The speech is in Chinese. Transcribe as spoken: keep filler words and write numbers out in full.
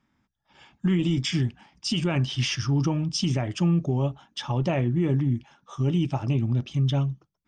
律历志纪传体史书中记载中国朝代乐律和历法内容的篇章。